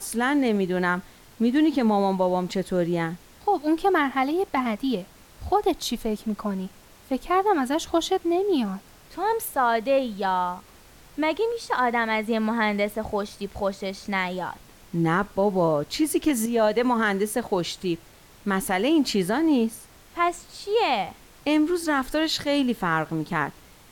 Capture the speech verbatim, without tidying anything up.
اصلا نمیدونم. میدونی که مامان بابام چطورین؟ خب اون که مرحله بعدیه. خودت چی فکر میکنی؟ فکر کردم ازش خوشت نمیاد. تو هم ساده یا؟ مگه میشه آدم از یه مهندس خوشتیپ خوشش نیاد؟ نه بابا، چیزی که زیاده مهندس خوشتیپ. مسئله این چیزا نیست. پس چیه؟ امروز رفتارش خیلی فرق میکرد.